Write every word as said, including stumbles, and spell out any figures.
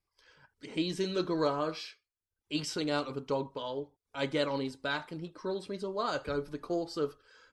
He's in the garage, eating out of a dog bowl. I get on his back and he crawls me to work over the course of